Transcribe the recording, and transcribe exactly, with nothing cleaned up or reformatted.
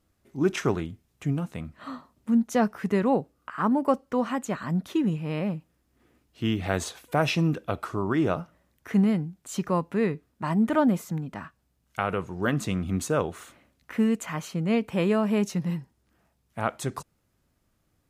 literally do nothing. 문자 그대로 아무것도 하지 않기 위해 He has fashioned a career 그는 직업을 만들어냈습니다. out of renting himself. 그 자신을 대여해주는 out to